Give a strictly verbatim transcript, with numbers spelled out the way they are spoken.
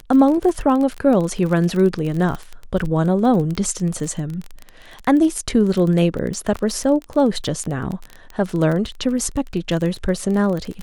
Among the throng of girls he runs rudely enough, but one alone distances him. And these two little neighbors that were so close just now have learned to respect each other's personality.